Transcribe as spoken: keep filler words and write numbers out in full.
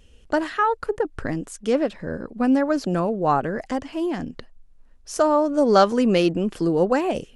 But how could the prince give it her when there was no water at hand? So the lovely maiden flew away.